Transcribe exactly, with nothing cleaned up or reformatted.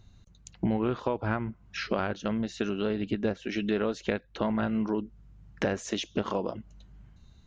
موقع خواب هم شوهرجان مثل روزهای دیگه دستشو دراز کرد تا من رو دستش بخوابم.